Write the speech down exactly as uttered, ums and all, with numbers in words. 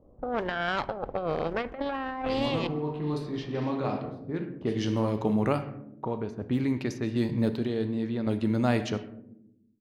Ona, o, o,ไม่เป็นไร Mano buvo kilusi iš Jamagatos ir, kiek žinojo Komura, Kobės apylinkėse ji neturėjo nė vieno giminaičio.